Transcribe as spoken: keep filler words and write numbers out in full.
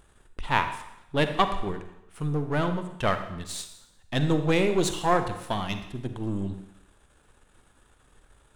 path led upward from the realm of darkness, and the way was hard to find through the gloom.